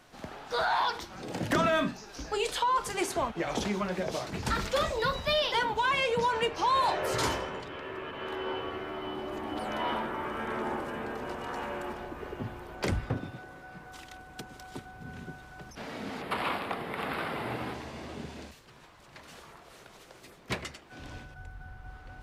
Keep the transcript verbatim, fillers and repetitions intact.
Got him! Will you talk to this one? Yeah, I'll see you when I get back. I've done nothing! Then why are you on report?